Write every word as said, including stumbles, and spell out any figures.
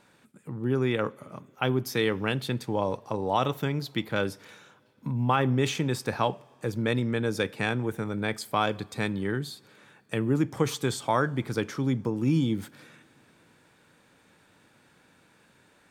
really, a, I would say, a wrench into a, a lot of things, because my mission is to help as many men as I can within the next five to ten years and really push this hard, because I truly believe